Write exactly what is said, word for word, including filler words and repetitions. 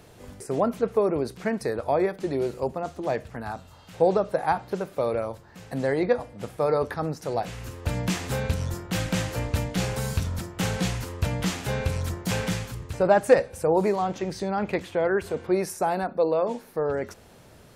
So once the photo is printed, all you have to do is open up the LifePrint app, hold up the app to the photo, and there you go. The photo comes to life. So that's it. So we'll be launching soon on Kickstarter, so please sign up below for